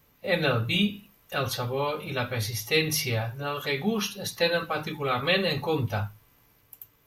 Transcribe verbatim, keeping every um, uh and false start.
En el vi, el sabor i la persistència del regust es tenen particularment en compte.